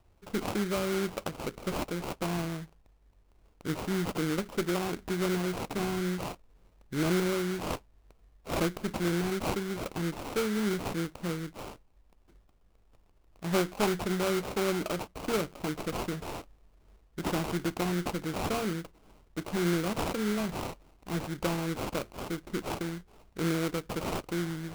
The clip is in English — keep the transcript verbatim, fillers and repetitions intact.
wave as the crystal spire, receive the liquid light divinized plans, memories, sacred nuances, and still unison codes. A whole quantum waveform of pure consciousness, which as we began to dissolve, became less and less as we downswept through kitchen in order to squeeze